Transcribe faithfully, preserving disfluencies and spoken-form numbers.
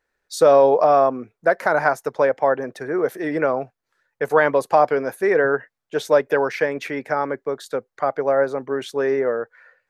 So um, that kind of has to play a part into too. If you know, if Rambo's popular in the theater, just like there were Shang-Chi comic books to popularize on Bruce Lee, or